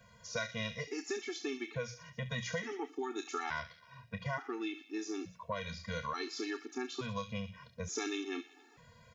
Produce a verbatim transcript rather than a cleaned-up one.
second. It's interesting because if they trade him before the draft, the cap relief isn't quite as good, right? So you're potentially looking at sending him